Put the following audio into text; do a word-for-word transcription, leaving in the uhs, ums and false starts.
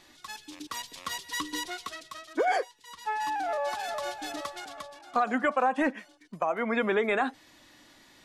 आलू के पराठे भाभी मुझे मिलेंगे ना?